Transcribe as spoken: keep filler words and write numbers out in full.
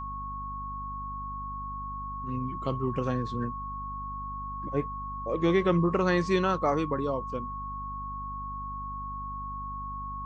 Computer science में भाई, क्योंकि कंप्यूटर साइंस ही ना काफी बढ़िया ऑप्शन है।